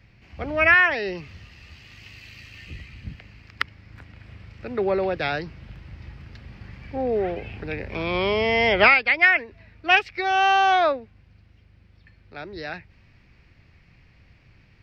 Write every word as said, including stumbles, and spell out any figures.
Bánh qua đây. Tính đua luôn à trời. Ồ, à, rồi chạy nhanh. Let's go. Làm gì vậy?